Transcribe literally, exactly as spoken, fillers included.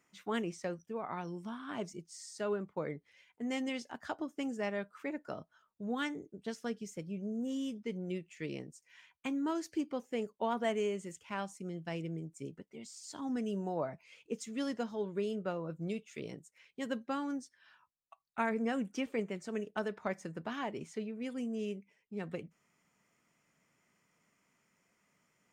twenty. So through our lives, it's so important. And then there's a couple of things that are critical. One, just like you said, you need the nutrients. And most people think all that is is calcium and vitamin D, but there's so many more. It's really the whole rainbow of nutrients. You know, the bones are no different than so many other parts of the body. So you really need, you know, but